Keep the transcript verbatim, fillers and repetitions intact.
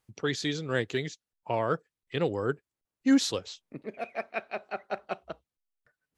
preseason rankings are, in a word, useless.